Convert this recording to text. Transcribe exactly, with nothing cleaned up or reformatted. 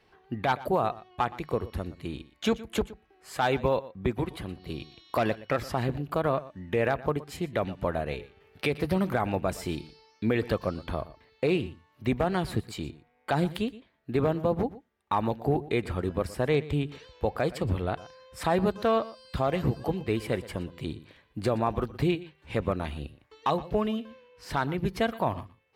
डाकुआ पाटी करुथंती। चुप चुप साइब बिगुड़छंती। कलेक्टर साहेबंकर डेरा पड़िछि डंपड़ारे। केतेजण ग्रामवासी मिलित कंठ एई दिवान आसुछि काहेकि दिवान बाबू आमको ए झड़ी वर्षारे एठी पकाइछ भला। साइब तो थरे हुकुम देई सारिछंती जमा वृद्धि हेब नाही। आउ पुणी सानी विचार कौन?